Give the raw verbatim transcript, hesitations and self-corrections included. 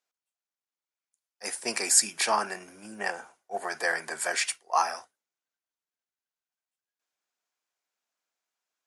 I think I see John and Mina over there in the vegetable aisle.